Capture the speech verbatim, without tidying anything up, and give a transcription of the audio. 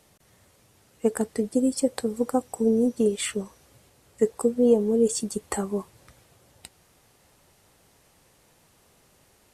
Reka tugire icyo tuvuga ku nyigisho zikubiye muri iki gitabo.